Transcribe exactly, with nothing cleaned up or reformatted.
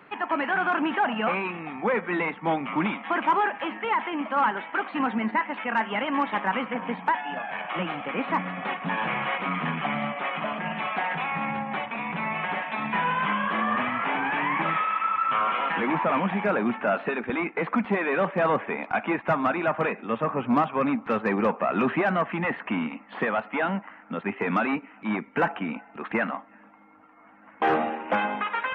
Comedor o dormitorio. En Muebles Moncuní. Por favor, esté atento a los próximos mensajes que radiaremos a través de este espacio. ¿Le interesa? ¿Le gusta la música? ¿Le gusta ser feliz? Escuche de doce a doce. Aquí están Marie Laforet, los ojos más bonitos de Europa. Luciano Fineschi. Sebastián, nos dice Marie. Y Plaki, Luciano.